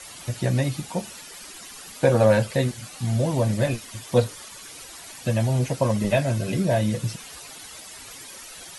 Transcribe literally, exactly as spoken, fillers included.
aquí a México, pero la verdad es que hay muy buen nivel. Pues tenemos mucho colombiano en la liga y, y